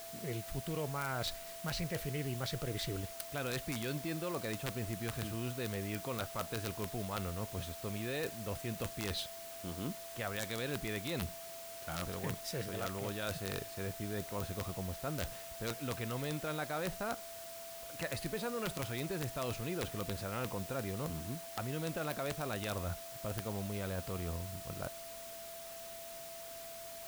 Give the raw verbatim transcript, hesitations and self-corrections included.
el futuro más, más indefinido y más imprevisible. Claro, Espi, yo entiendo lo que ha dicho al principio Jesús de medir con las partes del cuerpo humano, ¿no? Pues esto mide doscientos pies, uh-huh. que habría que ver el pie de quién. Claro, pero bueno, sí, eso ya luego ya se, se decide cuál se coge como estándar. Pero lo que no me entra en la cabeza, que estoy pensando en nuestros oyentes de Estados Unidos, que lo pensarán al contrario, ¿no? Uh-huh. A mí no me entra en la cabeza la yarda, parece como muy aleatorio. La...